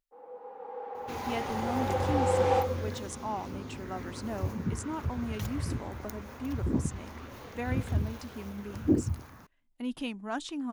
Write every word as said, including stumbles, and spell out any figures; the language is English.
He had been known to kill a snake, which, as all nature lovers know, is not only a useful but a beautiful snake, very friendly to human beings. And he came rushing home